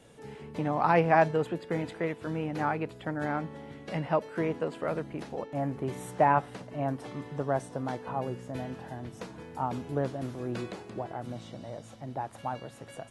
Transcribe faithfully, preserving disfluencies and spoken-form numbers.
You know, I had those experiences created for me, and now I get to turn around and help create those for other people. And the staff and the rest of my colleagues and interns um, live and breathe what our mission is, and that's why we're successful.